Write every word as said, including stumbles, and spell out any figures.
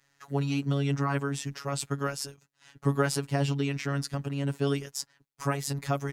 twenty-eight million drivers who trust Progressive. Progressive Casualty Insurance Company and Affiliates. Price and coverage.